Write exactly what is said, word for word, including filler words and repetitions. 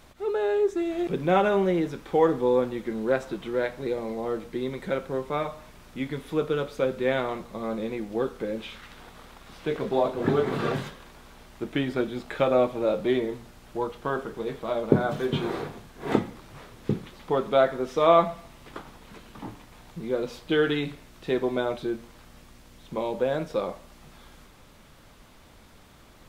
Amazing! But not only is it portable and you can rest it directly on a large beam and cut a profile, you can flip it upside down on any workbench, stick a block of wood in there. The piece I just cut off of that beam works perfectly, five and a half inches. Support the back of the saw. You got a sturdy, table-mounted, small bandsaw.